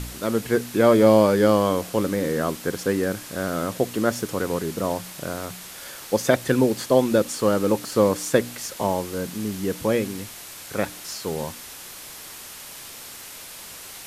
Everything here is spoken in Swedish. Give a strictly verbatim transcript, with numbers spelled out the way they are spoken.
Nej, men pre- ja, ja, jag håller med i allt det du säger. Eh, hockeymässigt har det varit bra. Eh, och sett till motståndet så är väl också sex av nio poäng rätt så